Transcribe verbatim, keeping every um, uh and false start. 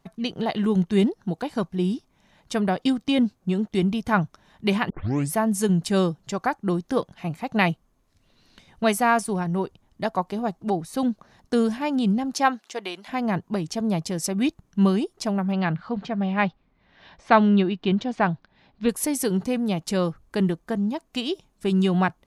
định lại luồng tuyến một cách hợp lý, trong đó ưu tiên những tuyến đi thẳng để hạn chế thời gian dừng chờ cho các đối tượng hành khách này. Ngoài ra, dù Hà Nội đã có kế hoạch bổ sung từ hai nghìn năm trăm cho đến hai nghìn bảy trăm nhà chờ xe buýt mới trong năm hai nghìn không trăm hai mươi hai. Song nhiều ý kiến cho rằng việc xây dựng thêm nhà chờ cần được cân nhắc kỹ về nhiều mặt